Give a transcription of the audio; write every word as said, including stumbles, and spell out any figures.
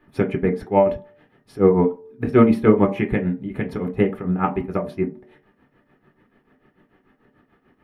such a big squad. So there's only so much you can you can sort of take from that, because obviously